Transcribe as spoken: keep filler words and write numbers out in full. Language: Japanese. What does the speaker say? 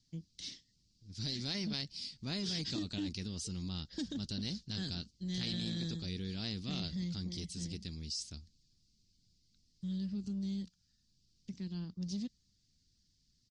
バイバイバイ、バイバイかわからんけど、そのまあ、またね、なんか、タイミングとかいろいろ合えば、関係続けてもいいしさ。なるほどね。だから、自分